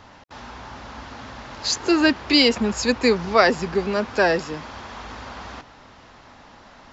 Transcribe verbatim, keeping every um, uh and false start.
что за песня цветы в вазе говнотазе